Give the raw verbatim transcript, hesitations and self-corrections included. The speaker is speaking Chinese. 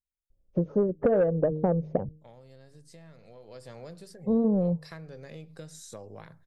只是个人的幻想。哦，原来是这样。我我想问，就是你嗯看的那一个手啊，